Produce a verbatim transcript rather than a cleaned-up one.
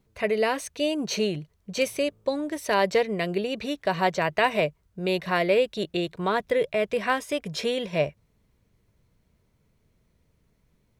थडलास्केन झील, जिसे पुंग साजर नंगली भी कहा जाता है, मेघालय की एकमात्र ऐतिहासिक झील है।